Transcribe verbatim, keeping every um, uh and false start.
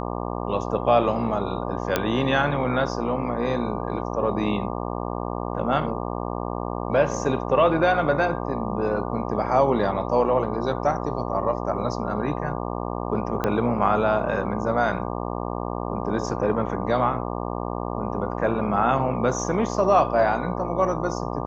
الاصدقاء اللي هم الفعليين يعني، والناس اللي هم ايه الافتراضيين. تمام. بس الافتراضي ده انا بدات كنت بحاول يعني اطور اللغه الانجليزيه بتاعتي، فتعرفت على ناس من امريكا كنت بكلمهم على من زمان، كنت لسه تقريبا في الجامعه، كنت بتكلم معاهم بس مش صداقه يعني، انت مجرد بس